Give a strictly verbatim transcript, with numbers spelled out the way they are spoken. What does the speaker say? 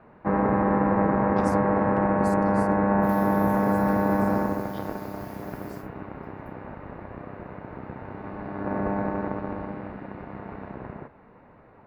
Es un poco boscoso.